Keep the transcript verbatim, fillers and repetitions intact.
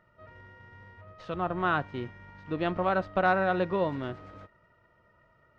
Sono armati. Dobbiamo provare a sparare alle gomme.